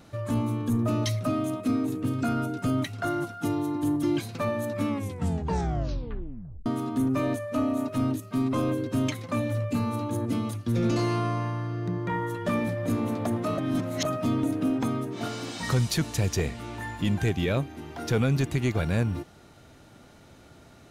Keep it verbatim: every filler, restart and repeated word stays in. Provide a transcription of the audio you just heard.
건축 자재, 인테리어, 전원주택에 관한